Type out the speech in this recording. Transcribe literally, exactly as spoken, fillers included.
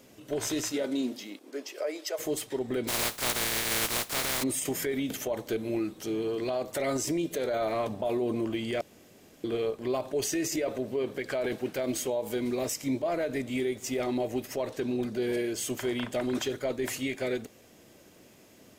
posesia mingii. Deci aici a fost problema la care, la care am suferit foarte mult, la transmiterea balonului, la posesia pe care puteam să o avem, la schimbarea de direcție am avut foarte mult de suferit, am încercat de fiecare dată.